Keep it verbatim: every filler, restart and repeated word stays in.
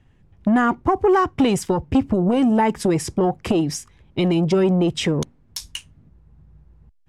na popular place for people wey like to explore caves and enjoy nature.